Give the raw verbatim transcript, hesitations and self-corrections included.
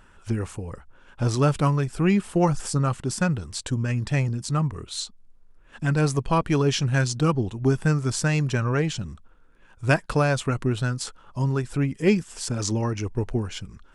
therefore, has left only three-fourths enough descendants to maintain its numbers. And as the population has doubled within the same generation, that class represents only three-eighths as large a proportion